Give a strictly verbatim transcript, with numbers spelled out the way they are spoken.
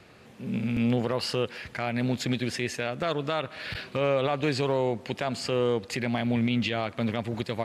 Nu vreau să, ca nemulțumitul să iese radarul, dar la doi zero puteam să ținem mai mult mingea pentru că am făcut câteva